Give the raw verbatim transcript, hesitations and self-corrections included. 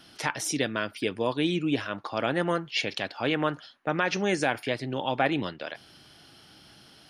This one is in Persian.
تأثیر منفی واقعی روی همکارانمان، شرکت‌هایمان و مجموع ظرفیت نوآوریمان دارد.